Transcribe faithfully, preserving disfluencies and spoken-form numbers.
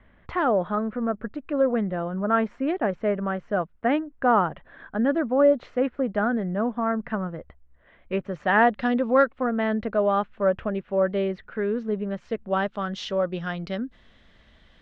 towel hung from a particular window, and when I see it I say to myself, thank God, another voyage safely done and no harm come of it. It's a sad kind of work for a man to go off for a twenty-four days' cruise, leaving a sick wife on shore behind him.